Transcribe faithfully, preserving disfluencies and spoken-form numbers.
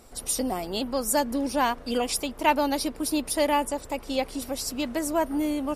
Przynajmniej, bo za duża ilość tej trawy, ona się później przeradza w taki jakiś właściwie bezładny,